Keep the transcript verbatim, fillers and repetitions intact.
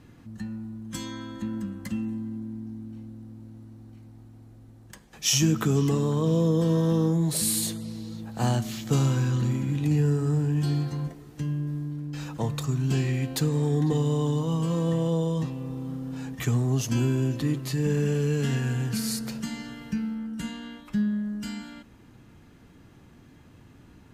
Je commence à faire les liens entre les temps morts quand je me déteste.